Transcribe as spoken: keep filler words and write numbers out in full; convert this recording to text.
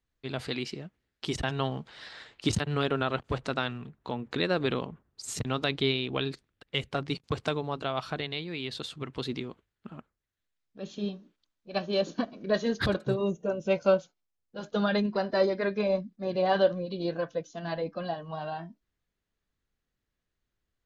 y la felicidad. Quizás no, quizás no era una respuesta tan concreta, pero se nota que igual estás dispuesta como a trabajar en ello y eso es súper positivo. Ah, Pues sí, gracias, gracias por tus consejos. Los tomaré en cuenta. Yo creo que me iré a dormir y reflexionaré con la almohada.